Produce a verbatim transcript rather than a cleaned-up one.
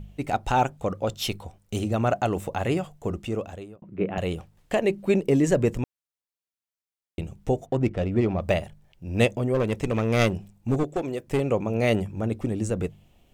tarik apar kod ochiko e higa mar alufu ariyo kod piero ariyo gi ariyo. Kane Queen Elizabeth pok odhi kar yweyo maber, ne onyuolo nyithindo mang'eny. Moko kuom nyithindo mang'eny mane Queen Elizabeth